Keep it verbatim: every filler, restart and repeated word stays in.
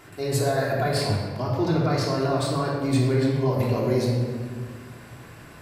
is a bass line. I pulled in a bass line last night using Reason. A lot of you got Reason.